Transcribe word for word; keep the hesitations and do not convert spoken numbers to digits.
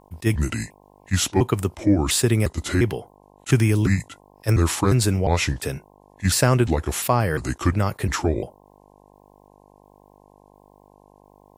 dignity. He spoke of the poor sitting at the table, to the elite and their friends in Washington. He sounded like a fire they could not control.